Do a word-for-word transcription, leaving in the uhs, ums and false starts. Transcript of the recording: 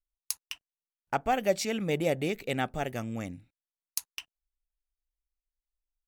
Apar gachiel medi adek en apar gang'wen.